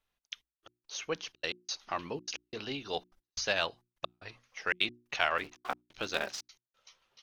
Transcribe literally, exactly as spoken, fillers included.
Switchblades are mostly illegal to sell, buy, trade, carry, and possess.